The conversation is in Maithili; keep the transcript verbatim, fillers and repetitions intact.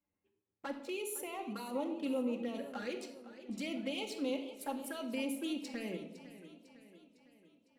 पच्चीस सौ बावन किलोमीटर अछि जे देश में सबसे बेसी छै।